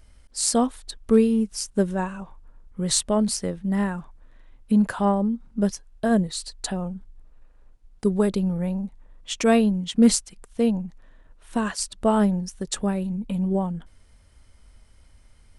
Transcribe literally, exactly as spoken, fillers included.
Soft breathes the vow, responsive now, in calm but earnest tone. The wedding ring, strange mystic thing, fast binds the twain in one.